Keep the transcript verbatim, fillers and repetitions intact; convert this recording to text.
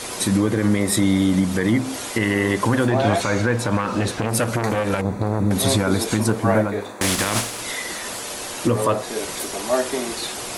due o tre mesi liberi e come ti ho detto sono stato in Svezia, ma l'esperienza più bella, penso sia l'esperienza più bella della mia vita, l'ho fatta